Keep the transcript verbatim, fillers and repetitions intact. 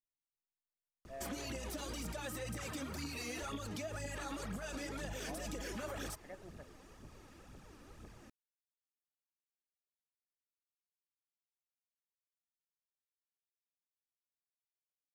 Tell these guys that they can beat it. I'ma get it, I'ma grab it, man. Take it, number.